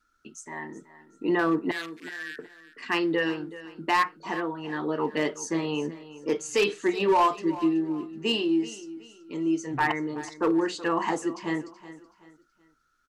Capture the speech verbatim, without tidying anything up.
and, you know, kind of backpedaling a little bit, saying it's safe for you all to do these in these environments, but we're still hesitant